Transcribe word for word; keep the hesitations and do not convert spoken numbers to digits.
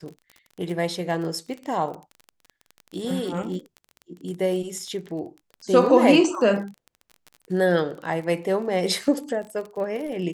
ele vai chegar no hospital. E, Aham. e, e daí, tipo, tem um médico. Socorrista? Não, aí vai ter o médico pra socorrer ele.